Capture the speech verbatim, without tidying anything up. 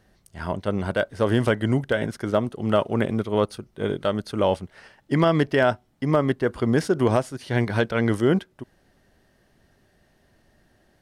Ja, und dann hat er, ist auf jeden Fall genug da insgesamt, um da ohne Ende drüber zu, äh, damit zu laufen. Immer mit der, immer mit der Prämisse, du hast dich halt dran gewöhnt, du